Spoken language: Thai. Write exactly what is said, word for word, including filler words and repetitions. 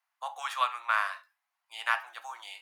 เพราะกูชวนมึงมางี้นัดมึงจะพูดงี้